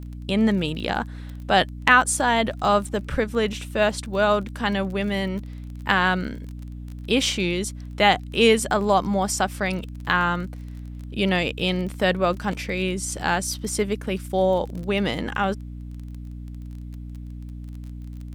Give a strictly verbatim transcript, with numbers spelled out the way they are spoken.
in the media. But outside of the privileged first world kind of women um, issues, there is a lot more suffering, um, you know, in third world countries, uh, specifically for women. I was